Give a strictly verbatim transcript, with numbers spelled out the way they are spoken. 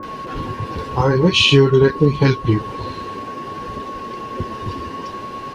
I wish you'd let me help you.